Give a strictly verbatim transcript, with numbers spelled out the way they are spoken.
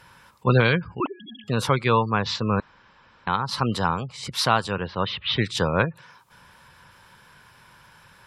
오늘 설교 말씀은 삼 장 십사 절에서 십칠 절